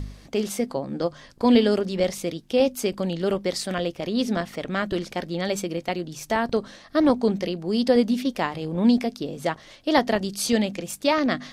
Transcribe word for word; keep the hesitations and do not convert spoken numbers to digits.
Il secondo, con le loro diverse ricchezze e con il loro personale carisma, ha affermato il cardinale segretario di Stato, hanno contribuito ad edificare un'unica Chiesa e la tradizione cristiana